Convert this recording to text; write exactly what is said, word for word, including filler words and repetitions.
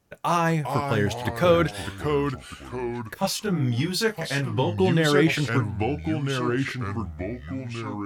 I for I, players to decode, to decode, code, custom music custom and vocal music narration and for vocal narration for vocal narration.